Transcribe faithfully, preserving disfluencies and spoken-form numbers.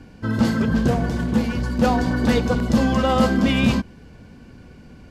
But don't, please don't make a fool of me.